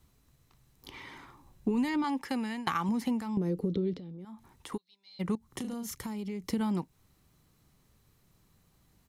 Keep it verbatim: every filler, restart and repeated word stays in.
오늘만큼은 아무 생각 말고 놀자며 조빔의 Look to the Sky를 틀어놓고